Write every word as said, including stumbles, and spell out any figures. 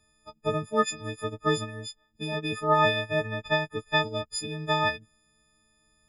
But unfortunately for the prisoners, he had been trapped with Phillips, he and died.